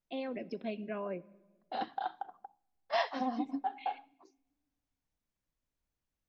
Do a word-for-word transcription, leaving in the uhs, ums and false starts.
eo để chụp hình rồi.